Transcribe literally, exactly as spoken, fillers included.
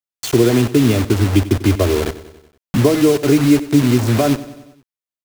assolutamente niente sul B T P valore. Voglio ridirti gli svantaggi